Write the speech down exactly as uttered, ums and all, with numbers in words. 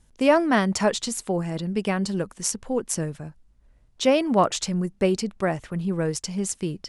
The young man touched his forehead and began to look the supports over. Jane watched him with bated breath when he rose to his feet.